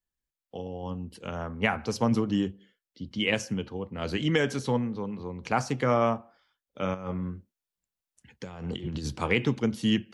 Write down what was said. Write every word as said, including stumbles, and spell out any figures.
Und ähm, ja, das waren so die, die, die ersten Methoden. Also E-Mails ist so ein, so ein, so ein Klassiker. Ähm, dann eben dieses Pareto-Prinzip,